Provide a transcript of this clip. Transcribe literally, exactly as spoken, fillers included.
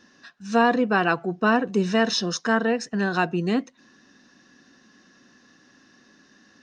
Va arribar a ocupar diversos càrrecs en el gabinet.